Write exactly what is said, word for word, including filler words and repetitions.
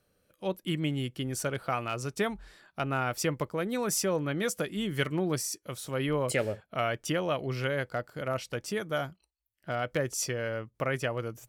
от имени Кинисары хана. А затем она всем поклонилась, села на место и вернулась в свое тело, э, тело уже как Раштате, да, опять э, пройдя вот этот